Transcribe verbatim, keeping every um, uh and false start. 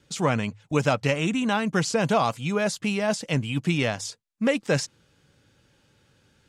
running with up to eighty-nine percent off U S P S and U P S. Make the